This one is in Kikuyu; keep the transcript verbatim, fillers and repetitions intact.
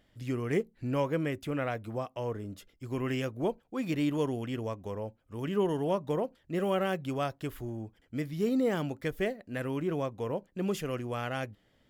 thiũrũrĩ no gemetio na rangi wa orange. Igũrũ rĩaguo wĩigĩrĩirwo rũũri rwa ngoro. Rũũri rũrũ rwa ngoro nĩ rwa rangi wa kĩbuu. Mĩthia-inĩ ya mũkebe na rũũri rwa ngoro nĩ mũcorori wa rangi.